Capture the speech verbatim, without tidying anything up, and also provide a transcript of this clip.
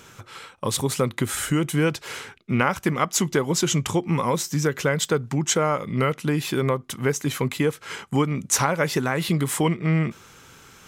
aus Russland geführt wird. Nach dem Abzug der russischen Truppen aus dieser Kleinstadt Bucha, nördlich, nordwestlich von Kiew, wurden zahlreiche Leichen gefunden.